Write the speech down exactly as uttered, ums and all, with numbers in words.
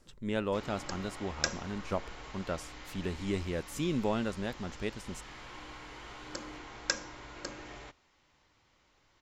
mehr Leute als anderswo haben einen Job. Und dass viele hierher ziehen wollen, das merkt man spätestens